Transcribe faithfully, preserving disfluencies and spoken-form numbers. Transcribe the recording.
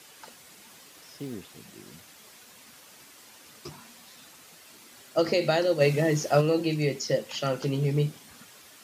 Seriously, dude. Okay, by the way, guys, I'm gonna give you a tip. Sean, can you hear me?